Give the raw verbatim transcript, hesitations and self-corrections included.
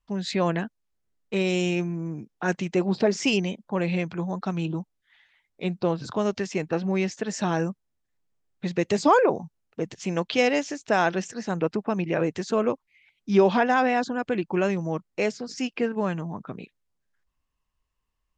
funciona. Em, a ti te gusta el cine, por ejemplo, Juan Camilo, entonces cuando te sientas muy estresado, pues vete solo. Vete, si no quieres estar estresando a tu familia, vete solo y ojalá veas una película de humor. Eso sí que es bueno, Juan Camilo.